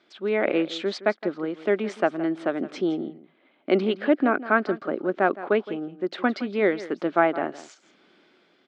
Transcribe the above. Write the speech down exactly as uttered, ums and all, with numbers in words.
We are aged respectively thirty-seven and seventeen, and he could not contemplate without quaking the twenty years that divide us.